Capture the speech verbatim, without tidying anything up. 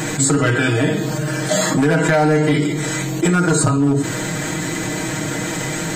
sir बैठे हैं, मेरा ख्याल है कि इन्होंने सानू